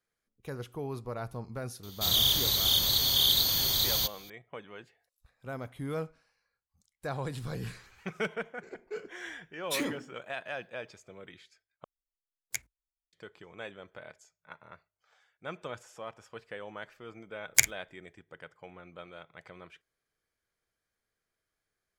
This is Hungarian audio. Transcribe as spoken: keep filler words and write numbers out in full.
kedves co-host barátom, benszülött bánat. Szia, Bánat! Szia, Bandi! Hogy vagy? Remekül. Te hogy vagy? Jó, köszönöm. El, el, elcsesztem a rist. Tök jó, negyven perc. Uh-uh. Nem tudom ezt a szart, ezt hogy kell jól megfőzni, de lehet írni tippeket kommentben, de nekem nem